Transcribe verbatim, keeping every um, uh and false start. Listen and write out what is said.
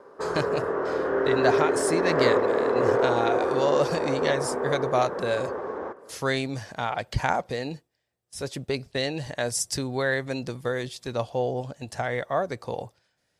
In the hot seat again, man. Uh, well, you guys heard about the frame uh, capping. Such a big thing as to where even The Verge did a whole entire article.